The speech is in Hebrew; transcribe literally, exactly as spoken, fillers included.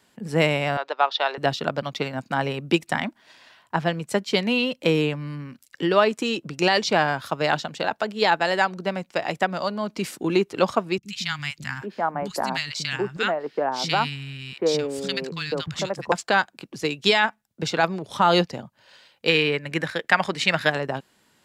זה הדבר שהלידה של הבנות שלי נתנה לי ביג טיים, אבל מצד שני, לא הייתי, בגלל שהחוויה שם של הפגיעה, והלידה המוקדמת הייתה מאוד מאוד תפעולית, לא חוויתי שם את הבוסטים האלה של אהבה, שהופכים את הכל יותר פשוט, ודווקא זה הגיע בשלב מאוחר יותר, נגיד כמה חודשים אחרי הלידה.